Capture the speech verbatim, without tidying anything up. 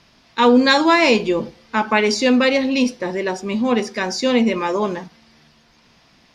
Aunado a ello, apareció en varias listas de las mejores canciones de Madonna.